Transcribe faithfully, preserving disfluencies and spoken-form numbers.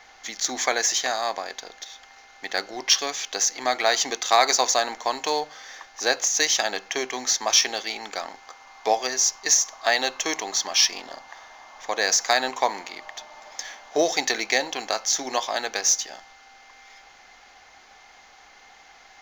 wie zuverlässig er arbeitet. Mit der Gutschrift des immer gleichen Betrages auf seinem Konto setzt sich eine Tötungsmaschinerie in Gang. Boris ist eine Tötungsmaschine, vor der es keinen Kommen gibt. Hochintelligent und dazu noch eine Bestie.